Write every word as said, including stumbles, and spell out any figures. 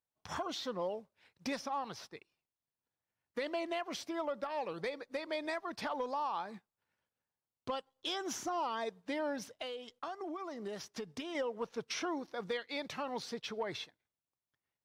personal dishonesty. They may never steal a dollar. They, they may never tell a lie. But inside, there's an unwillingness to deal with the truth of their internal situation.